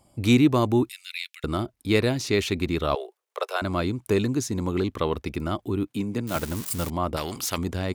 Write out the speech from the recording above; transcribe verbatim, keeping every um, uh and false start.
ഗിരി ബാബു എന്നറിയപ്പെടുന്ന യെരാ ശേഷഗിരി റാവു പ്രധാനമായും തെലുങ്ക് സിനിമകളിൽ പ്രവർത്തിക്കുന്ന ഒരു ഇന്ത്യൻ നടനും നിർമ്മാതാവും സംവിധായകനുമാണ്.